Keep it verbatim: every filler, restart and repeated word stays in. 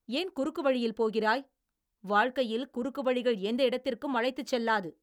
ஏன் குறுக்கு வழியில் போகிறாய்? வாழ்க்கையில் குறுக்கு வழிகள் எந்த இடத்திற்கும் அழைத்துச் செல்லாது.